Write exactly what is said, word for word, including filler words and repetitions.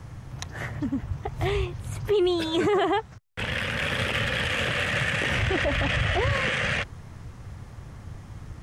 Spinny.